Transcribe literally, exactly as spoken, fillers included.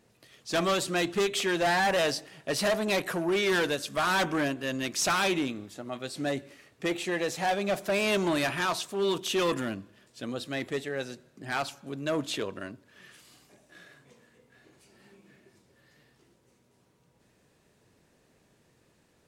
Some of us may picture that as, as having a career that's vibrant and exciting. Some of us may picture it as having a family, a house full of children. Some of us may picture it as a house with no children.